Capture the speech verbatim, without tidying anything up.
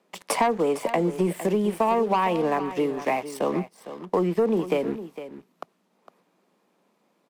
tywydd yn ddifrifol wael am ryw reswm, wyddwn i ddim.